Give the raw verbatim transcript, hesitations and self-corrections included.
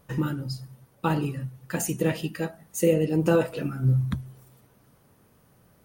las manos, pálida, casi trágica, se adelantaba exclamando: